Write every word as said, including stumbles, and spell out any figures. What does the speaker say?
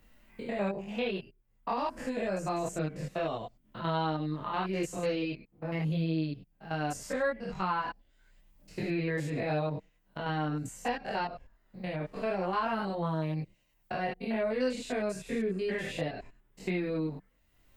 You know, hey, all kudos also to Phil. Um, obviously, when he uh, stirred the pot two years ago, um, stepped up, you know, put a lot on the line, but, you know, really shows true leadership to